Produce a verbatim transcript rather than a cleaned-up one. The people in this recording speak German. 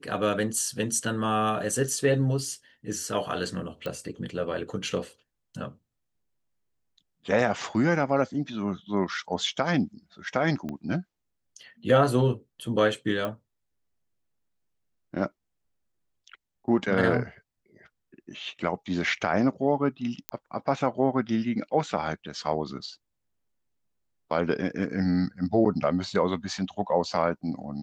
Aber wenn es wenn es dann mal ersetzt werden muss, ist es auch alles nur noch Plastik mittlerweile, Kunststoff. Ja. Ja, ja, früher, da war das irgendwie so, so aus Stein, so Steingut, ne? Ja, so zum Beispiel, ja. Ja. Gut, äh, Naja. ich glaube, diese Steinrohre, die Ab Abwasserrohre, die liegen außerhalb des Hauses, weil äh, äh, im, im Boden, da müssen sie auch so ein bisschen Druck aushalten und